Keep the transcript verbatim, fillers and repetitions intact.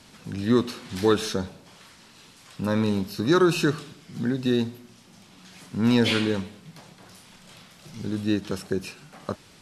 льют больше на мельницу верующих людей, нежели людей, так сказать,